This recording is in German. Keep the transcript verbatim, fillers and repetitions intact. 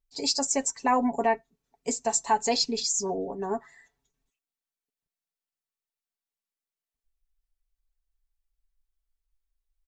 ich das jetzt glauben oder ist das tatsächlich so, ne?